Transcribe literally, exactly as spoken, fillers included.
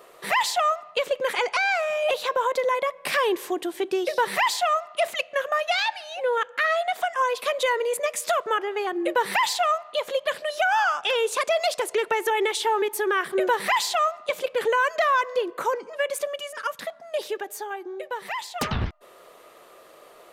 Überraschung, ihr fliegt nach L A. Ich habe heute leider kein Foto für dich. Überraschung, ihr fliegt nach Miami. Nur eine von euch kann Germany's Next Topmodel werden. Überraschung, ihr fliegt nach New York. Ich hatte nicht das Glück, bei so einer Show mitzumachen. Überraschung, ihr fliegt nach London. Den Kunden würdest du mit diesem Auftritt nicht überzeugen. Überraschung.